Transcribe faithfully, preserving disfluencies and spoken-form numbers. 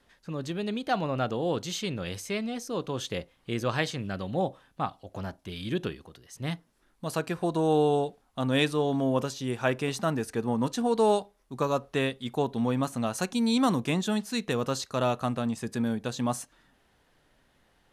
その自分で見たものなどを自身の エスエヌエス を通して映像配信などもまあ行っているということですね。まあ、先ほどあの映像も私拝見したんですけども、後ほど伺っていこうと思いますが、先に今の現状について私から簡単に説明をいたします。